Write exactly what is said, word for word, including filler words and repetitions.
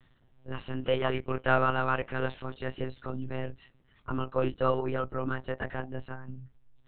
La centella li portava a la barca les fotges i els collverds, amb el coll tou i el plomatge tacat de sang.